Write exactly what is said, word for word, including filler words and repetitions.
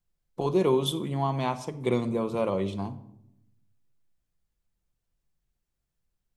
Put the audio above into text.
poderoso e uma ameaça grande aos heróis, né?